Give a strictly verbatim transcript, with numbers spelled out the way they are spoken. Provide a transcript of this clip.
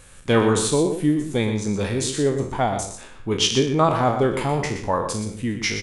There were so few things in the history of the past which did not have their counterparts in the future.